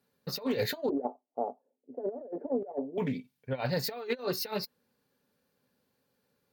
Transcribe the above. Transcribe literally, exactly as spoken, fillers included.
小野兽一样啊，像小野兽一样无理，是吧？像小野兽像